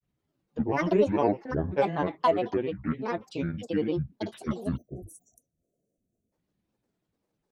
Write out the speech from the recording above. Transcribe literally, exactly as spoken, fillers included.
The boundaries of internal territory did not change during its existence.